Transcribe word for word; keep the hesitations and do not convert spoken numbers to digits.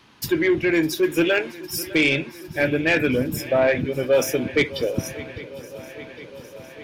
Distributed in Switzerland, Spain and the Netherlands by Universal Pictures.